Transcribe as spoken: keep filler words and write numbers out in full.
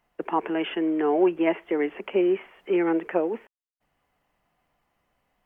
the population know, yes, there is a case here on the coast.